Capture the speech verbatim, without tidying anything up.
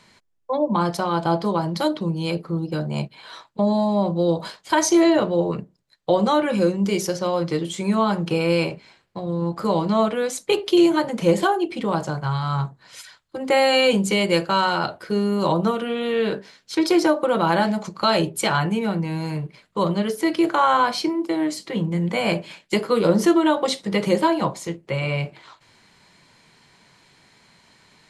어, 맞아. 나도 완전 동의해, 그 의견에. 어, 뭐, 사실, 뭐, 언어를 배우는 데 있어서 이제 또 중요한 게, 어, 그 언어를 스피킹 하는 대상이 필요하잖아. 근데 이제 내가 그 언어를 실질적으로 말하는 국가에 있지 않으면은 그 언어를 쓰기가 힘들 수도 있는데, 이제 그걸 연습을 하고 싶은데 대상이 없을 때,